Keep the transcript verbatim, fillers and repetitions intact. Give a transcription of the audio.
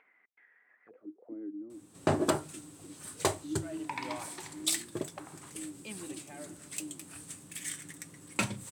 It required no straight into the eye. In with a carrot.